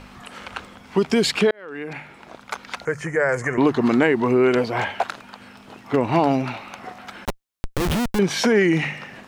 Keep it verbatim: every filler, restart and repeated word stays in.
with this carrier. Let you guys get a look at my neighborhood as I go home. As you can see,